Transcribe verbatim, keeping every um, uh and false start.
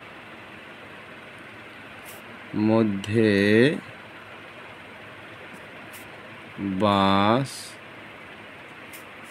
মধ্যে বাঁশ